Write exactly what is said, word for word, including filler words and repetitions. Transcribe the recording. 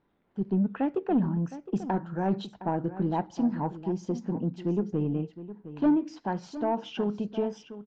The Democratic Alliance is outraged by the collapsing healthcare system in Tswelopele. Clinics face staff shortages,